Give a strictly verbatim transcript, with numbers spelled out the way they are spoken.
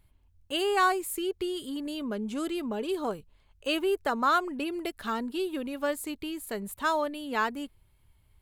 એઆઇસીટીઇની મંજૂરી મળી હોય એવી તમામ ડીમ્ડ ખાનગી યુનિવર્સિટી સંસ્થાઓની યાદી